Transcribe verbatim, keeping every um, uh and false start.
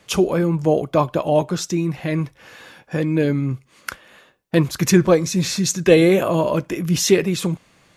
laboratorium, hvor doktor Augustine, han, han, øhm, han skal tilbringe sine sidste dage, og, og det, vi ser det i sådan